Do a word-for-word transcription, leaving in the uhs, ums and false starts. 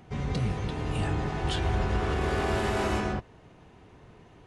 Dead end.